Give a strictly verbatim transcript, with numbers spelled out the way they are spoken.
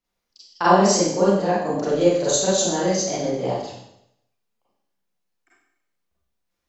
Ahora se encuentra con proyectos personales en el teatro.